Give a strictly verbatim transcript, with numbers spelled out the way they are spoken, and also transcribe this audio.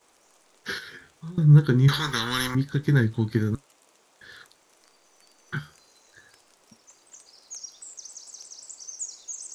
あ、なんか日本であまり見かけない光景だな。